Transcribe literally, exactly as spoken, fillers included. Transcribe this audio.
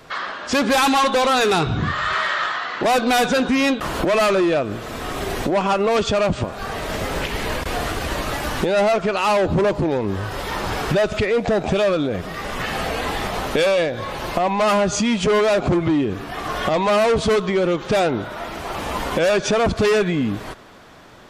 si fiican baan u dooranaynaa waad mahadsantihiin walaalayaal waxaa noo sharafa inaan halkan caawa kula kulano dadka intan tirada leeg ee ama ha sii joogaan kulmiye ama ha u soo diga rogtaan ee sharaftayadii